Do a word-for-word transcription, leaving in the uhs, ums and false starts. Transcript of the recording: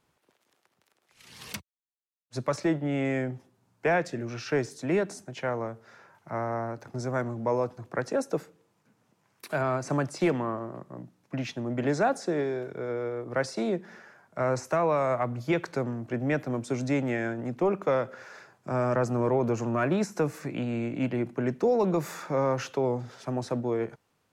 За последние пять или уже шесть лет с начала э, так называемых болотных протестов э, сама тема публичной мобилизации э, в России э, стала объектом, предметом обсуждения не только э, разного рода журналистов и, или политологов, э, что, само собой,